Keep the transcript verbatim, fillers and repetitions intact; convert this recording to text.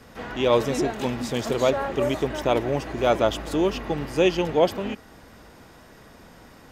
E a ausência de condições de trabalho que permitam prestar bons cuidados às pessoas como desejam, gostam.